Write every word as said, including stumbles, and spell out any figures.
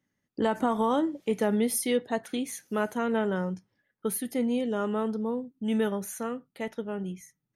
La parole est à Monsieur Patrice Martin-Lalande, pour soutenir l'amendement numéro cent quatre-vingt-dix.